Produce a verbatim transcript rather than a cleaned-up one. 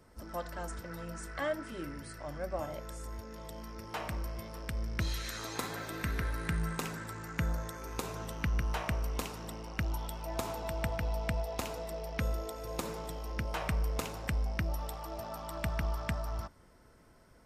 the podcast for news and views on robotics.